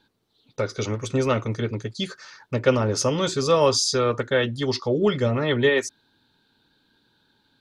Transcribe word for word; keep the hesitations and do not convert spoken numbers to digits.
так скажем, я просто не знаю конкретно каких, на канале. Со мной связалась такая девушка Ольга, она является